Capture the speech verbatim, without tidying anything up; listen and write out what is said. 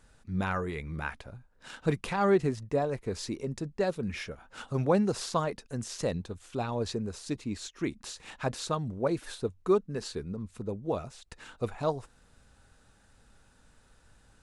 marrying matter, had carried his delicacy into Devonshire, and when the sight and scent of flowers in the city streets had some waifs of goodness in them for the worst, of health